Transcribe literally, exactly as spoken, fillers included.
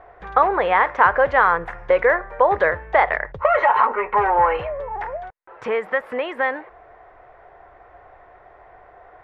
Only at Taco John's. Bigger, bolder, better. Who's a hungry boy? 'Tis the sneezin'.